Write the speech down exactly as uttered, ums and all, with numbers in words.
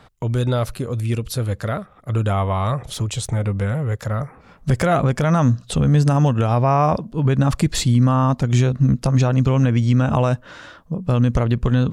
objednávky od výrobce Vekra a dodává v současné době Vekra? Vekra, Vekra nám, co by mi známo, dodává, objednávky přijímá, takže tam žádný problém nevidíme, ale velmi pravděpodobně